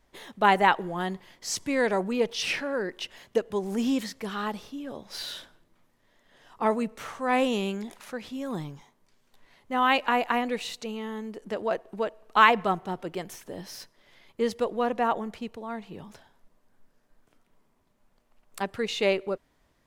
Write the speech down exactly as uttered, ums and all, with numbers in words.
by that one Spirit? Are we a church that believes God heals? Are we praying for healing? Now, I, I, I understand that what, what I bump up against this is, but what about when people aren't healed? I appreciate what